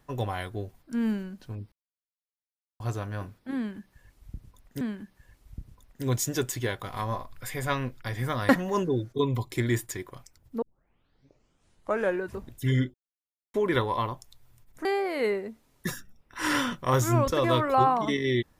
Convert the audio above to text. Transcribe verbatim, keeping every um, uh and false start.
거 말고 음. 좀 하자면 음. 음. 이건 진짜 특이할 거야. 아마 세상 아니 세상 아니 한 번도 못 본 버킷리스트일 거야. 너 빨리 알려줘. 그 폴이라고 알아? 네. 아 진짜 나 몰라. 거기